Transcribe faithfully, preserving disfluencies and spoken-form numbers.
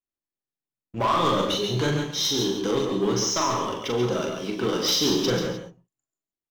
马尔平根是德国萨尔州的一个市镇。